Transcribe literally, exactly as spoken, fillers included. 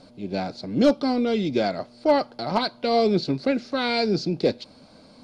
You got some milk on there, you got a fork, a hot dog, and some french fries, and some ketchup.